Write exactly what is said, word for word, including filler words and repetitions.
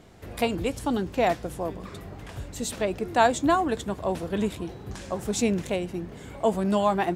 Geen lid van een kerk bijvoorbeeld. Ze spreken thuis nauwelijks nog over religie, over zingeving, over normen en